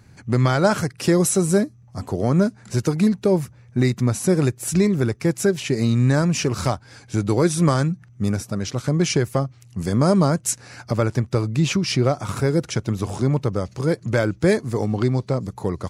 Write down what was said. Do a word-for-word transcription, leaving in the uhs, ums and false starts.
במהלך הכאוס הזה, הקורונה, זה תרגיל טוב להתמסר לצליל ולקצב שאינם שלך. זה דורש זמן, מן הסתם יש לכם בשפע ומאמץ, אבל אתם תרגישו שירה אחרת כשאתם זוכרים אותה בעל פה ואומרים אותה בקול. כך